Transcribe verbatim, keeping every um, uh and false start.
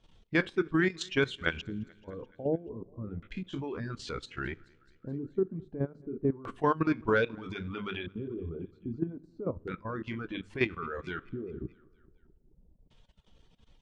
Yet the breeds just mentioned are all of unimpeachable ancestry, and the circumstance that they were formerly bred within limited neighborhoods is in itself an argument in favor of their purity.